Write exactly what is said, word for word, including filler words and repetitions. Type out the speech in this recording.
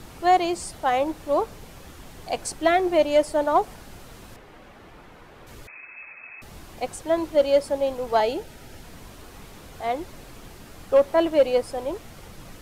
Where is find true? Explain variation of explain variation in y and total variation in